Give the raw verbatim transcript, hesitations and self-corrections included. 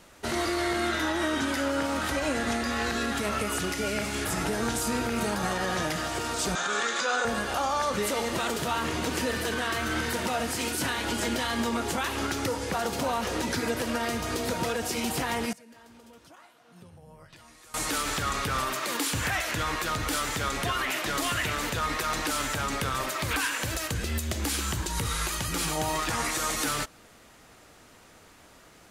똑바로 봐, 그랬던 날 그 버릇이 차 이제 난 no more cry. 똑바로 봐, 그랬던 날 그 버릇이 차 이제 난 no more cry. No more. Jump jump jump, hey. Jump jump jump jump jump jump jump jump jump jump jump. No more. Jump jump jump.